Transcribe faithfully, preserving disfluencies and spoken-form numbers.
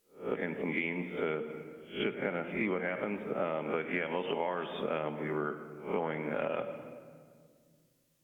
uh, and some gains to just kind of see what happens. Um, but yeah, most of ours, um, we were going uh,